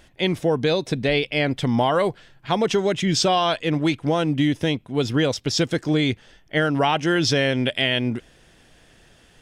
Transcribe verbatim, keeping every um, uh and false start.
in for Bill today and tomorrow. How much of what you saw in week one do you think was real, specifically Aaron Rodgers and and